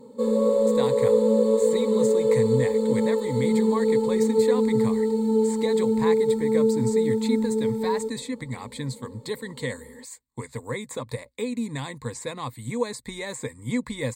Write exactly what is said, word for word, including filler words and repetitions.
Stamps dot com. Seamlessly connect with every major marketplace and shopping cart. Schedule package pickups and see your cheapest and fastest shipping options from different carriers, with rates up to eighty-nine percent off U S P S and U P S